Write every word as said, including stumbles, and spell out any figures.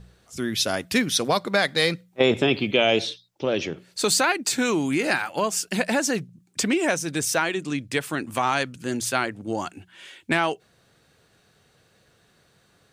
through side two. So welcome back, Dane. Hey, thank you, guys. Pleasure. So side two, yeah, well, has a to me has a decidedly different vibe than side one. Now,